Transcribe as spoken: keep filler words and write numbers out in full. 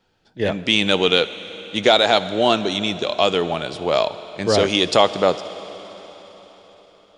Yeah. And being able to, you got to have one, but you need the other one as well. And right. so he had talked about